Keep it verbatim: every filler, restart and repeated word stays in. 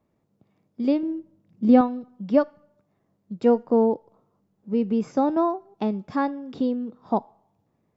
Lim Leong Geok Djoko Wibisono and Tan Kheam Hock